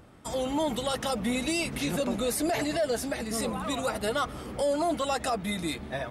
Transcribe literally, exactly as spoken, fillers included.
اون دو لا كابيلي كيف نقول سمح لي لا لا سمح لي سي مقبل واحد هنا اون دو لا كابيلي